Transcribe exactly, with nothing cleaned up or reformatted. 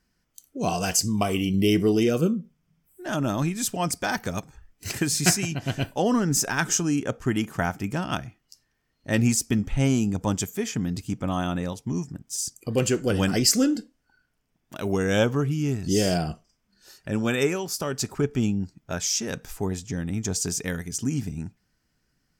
Well, that's mighty neighborly of him. No, no, he just wants backup. Because, you see, Onund's actually a pretty crafty guy. And he's been paying a bunch of fishermen to keep an eye on Egil's movements. A bunch of, what, when, in Iceland? Wherever he is. Yeah. And when Egil starts equipping a ship for his journey, just as Eric is leaving,